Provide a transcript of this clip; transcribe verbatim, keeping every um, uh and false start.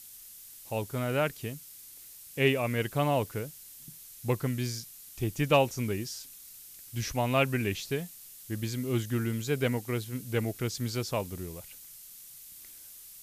halkına der ki, ey Amerikan halkı, bakın biz tehdit altındayız. Düşmanlar birleşti ve bizim özgürlüğümüze, demokrasi, demokrasimize saldırıyorlar.